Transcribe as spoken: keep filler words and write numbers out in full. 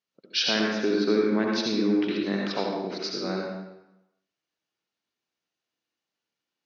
scheint für so manchen Jugendlichen ein Traumberuf zu sein.